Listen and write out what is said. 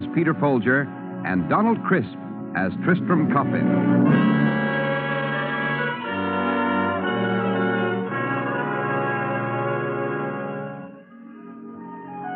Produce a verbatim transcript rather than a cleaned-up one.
Peter Folger, and Donald Crisp as Tristram Coffin.